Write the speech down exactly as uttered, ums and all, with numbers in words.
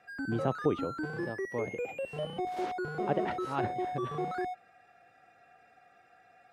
ミサっぽいでしょ。ミサっぽい。あれあ